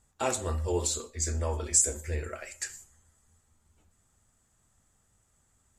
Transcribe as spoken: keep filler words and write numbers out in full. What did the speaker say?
Arsman also is a novelist and playwright.